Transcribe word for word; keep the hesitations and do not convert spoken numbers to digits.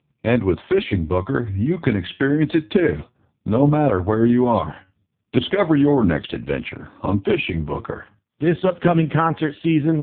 And with FishingBooker, you can experience it too, no matter where you are. Discover your next adventure on FishingBooker. This upcoming concert season,